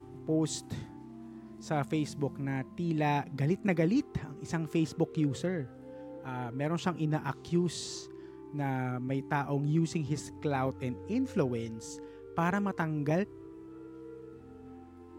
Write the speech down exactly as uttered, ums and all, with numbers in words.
post sa Facebook na tila galit na galit ang isang Facebook user. Uh, meron siyang ina-accuse na may taong using his clout and influence para matanggal